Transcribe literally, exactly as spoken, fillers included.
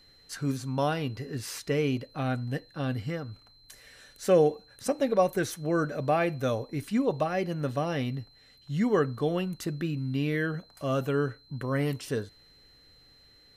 whose mind is stayed on, on him. So something about this word abide, though. If you abide in the vine, you are going to be near other branches.